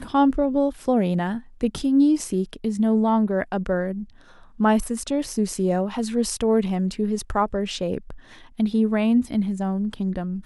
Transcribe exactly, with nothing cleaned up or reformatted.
Incomparable Florina, the king you seek is no longer a bird. My sister Soussio has restored him to his proper shape, and he reigns in his own kingdom.